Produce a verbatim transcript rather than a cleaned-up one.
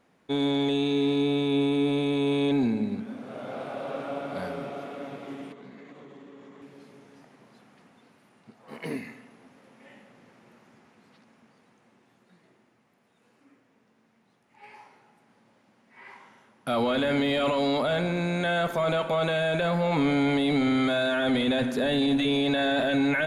أولم يروا أنا خلقنا لهم مما عملت أيدينا أنعاما